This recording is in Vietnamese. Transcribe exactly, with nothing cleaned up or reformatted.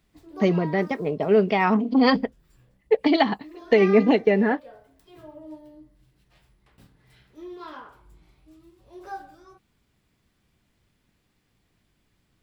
thì mình nên chấp nhận trả lương cao. Ý là tiền như là trên hết.